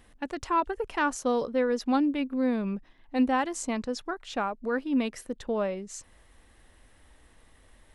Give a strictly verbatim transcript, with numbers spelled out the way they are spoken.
At the top of the castle there is one big room, and that is Santa's workshop where he makes the toys.